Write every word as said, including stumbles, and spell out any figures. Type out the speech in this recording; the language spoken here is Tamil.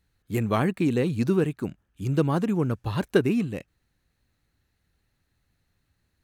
என் வாழ்க்கையில இதுவரைக்கும் இந்த மாதிரி ஒன்ன பார்த்ததே இல்ல.